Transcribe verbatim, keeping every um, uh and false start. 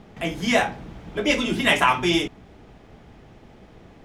ไอ้เหี้ยแล้วเมียกูอยู่ที่ไหนสามปี